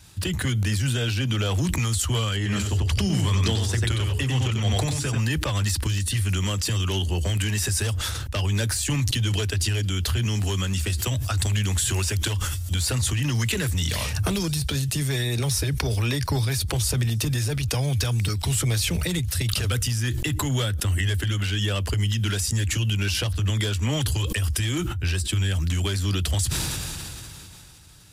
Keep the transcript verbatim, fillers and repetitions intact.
que des usagers de la route ne soient et ne se retrouvent dans un secteur éventuellement concerné par un dispositif de maintien de l'ordre rendu nécessaire par une action qui devrait attirer de très nombreux manifestants attendus donc sur le secteur de Sainte-Soline au week-end à venir. Un nouveau dispositif est lancé pour l'éco-responsabilité des habitants en termes de consommation électrique. Baptisé EcoWatt, il a fait l'objet hier après-midi de la signature d'une charte d'engagement entre R T E, gestionnaire du réseau de transport,